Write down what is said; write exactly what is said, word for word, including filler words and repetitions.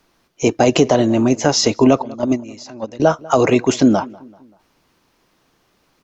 Epaiketaren emaitza sekulako hondamendia izango dela aurreikusten da.